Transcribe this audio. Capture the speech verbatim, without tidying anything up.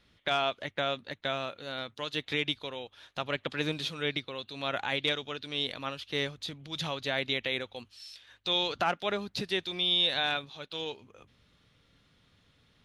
একটা একটা একটা প্রজেক্ট রেডি করো, তারপর একটা প্রেজেন্টেশন রেডি করো, তোমার আইডিয়ার উপরে তুমি মানুষকে হচ্ছে বুঝাও যে আইডিয়াটা এরকম। তো তারপরে হচ্ছে যে তুমি আহ, হয়তো